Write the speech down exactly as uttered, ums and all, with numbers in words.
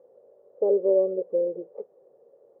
salvo donde se indique.